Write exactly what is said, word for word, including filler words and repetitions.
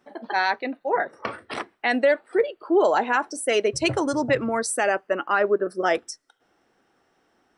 back and forth. And they're pretty cool. I have to say, they take a little bit more setup than I would have liked